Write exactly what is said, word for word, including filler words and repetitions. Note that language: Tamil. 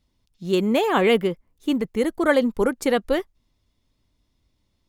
என்னே அழகு! இந்த திருக்குறளின் பொருட்சிறப்பு